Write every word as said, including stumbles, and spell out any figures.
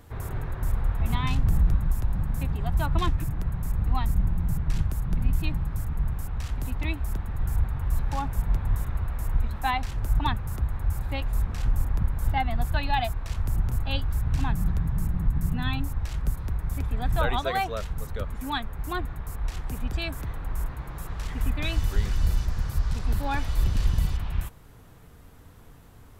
fifty-nine, fifty. Let's go. Come on. fifty-one, fifty-two, fifty-three, fifty-four, fifty-five. Come on. six, seven. Let's go. You got it. eight. Come on. nine, sixty. Let's go. All the way. thirty seconds left. Let's go. fifty-one. Come on. sixty-two, sixty-three, sixty-four.